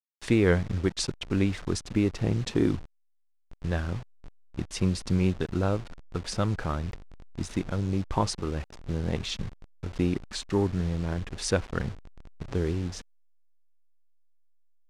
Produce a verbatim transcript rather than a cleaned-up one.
fear in which such belief was to be attained to. Now, it seems to me that love of some kind is the only possible explanation of the extraordinary amount of suffering that there is.